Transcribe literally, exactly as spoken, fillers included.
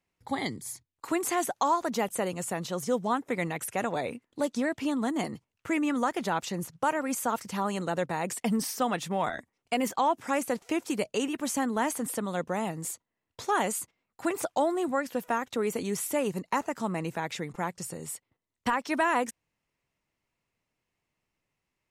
Quince. Quince has all the jet-setting essentials you'll want for your next getaway, like European linen, premium luggage options, buttery soft Italian leather bags, and so much more. And is all priced at fifty to eighty percent less than similar brands. Plus, Quince only works with factories that use safe and ethical manufacturing practices. Pack your bags